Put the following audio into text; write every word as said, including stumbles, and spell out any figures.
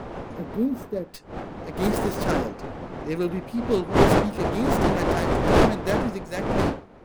against that, against this child. There will be people who will speak against him at times to come, and that is exactly